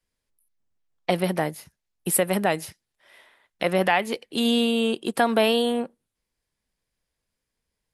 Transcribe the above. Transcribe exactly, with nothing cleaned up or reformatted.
É verdade. Isso é verdade. É verdade. E, e também